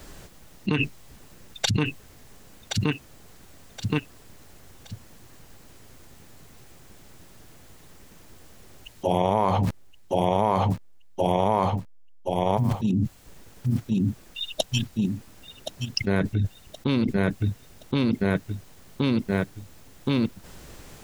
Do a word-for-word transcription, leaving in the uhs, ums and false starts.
อืมอืมอืมอืมอ๋ออ๋ออ๋ออ๋ออืมอืมอืมนะอืมนะอืมนะอืมนะอืม